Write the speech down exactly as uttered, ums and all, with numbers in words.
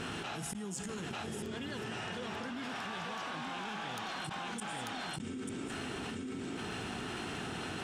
It feels good.